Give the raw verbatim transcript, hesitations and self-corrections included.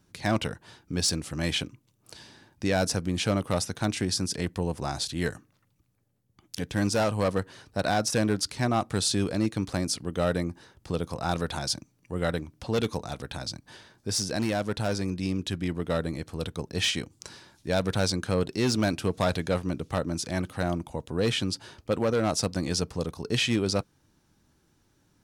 counter misinformation. The ads have been shown across the country since April of last year. It turns out, however, that ad standards cannot pursue any complaints regarding political advertising. Regarding political advertising. This is any advertising deemed to be regarding a political issue. The advertising code is meant to apply to government departments and crown corporations, but whether or not something is a political issue is up